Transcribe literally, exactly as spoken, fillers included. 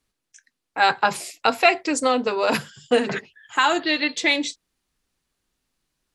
uh, aff- affect is not the word. How did it change